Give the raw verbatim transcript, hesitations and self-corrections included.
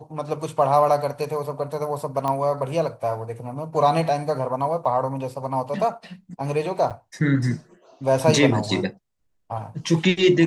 मतलब कुछ पढ़ा वढ़ा करते थे, वो सब करते थे, वो सब बना हुआ है, बढ़िया लगता है वो देखने में। पुराने टाइम का घर बना हुआ है, पहाड़ों में जैसा बना होता था अंग्रेजों का, हम्म हम्म। वैसा ही जी बना बात जी हुआ है। बात। हाँ। चूंकि